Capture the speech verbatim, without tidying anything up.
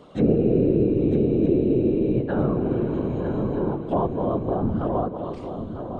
في أنقض ظهرك